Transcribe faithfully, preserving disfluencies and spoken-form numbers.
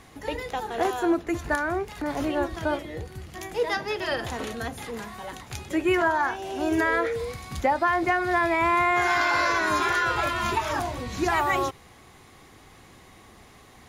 できたから。おやつ持ってきたん？ありがとう。え、食べる。食べます今から。次はみんなジャパンジャムだねー。